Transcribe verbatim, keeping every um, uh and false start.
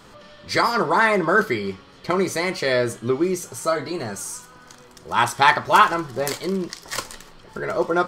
John Ryan Murphy, Tony Sanchez, Luis Sardinas. Last pack of Platinum. Then in, we're going to open up